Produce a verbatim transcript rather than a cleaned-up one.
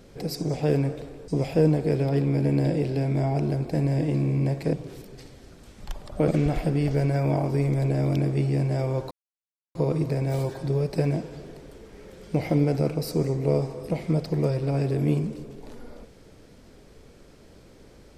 سبحانك سبحانك لا علم لنا إلا ما علمتنا إنك وأن حبيبنا وعظيمنا ونبينا وقائدنا وقدوتنا محمد رسول الله رحمة الله العالمين.